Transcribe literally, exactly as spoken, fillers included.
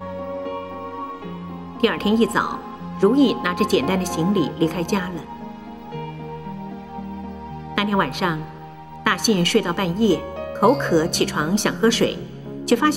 第二天一早，如意拿着简单的行李离开家了。那天晚上，大宪睡到半夜，口渴，起床想喝水，却发现